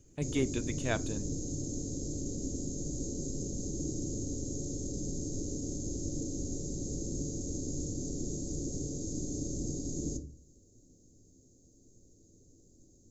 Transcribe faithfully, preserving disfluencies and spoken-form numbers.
I gaped at the captain.